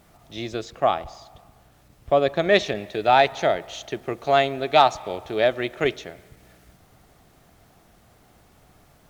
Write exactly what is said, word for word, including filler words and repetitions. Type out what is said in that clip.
Jesus Christ, for the commission to thy church to proclaim the gospel to every creature,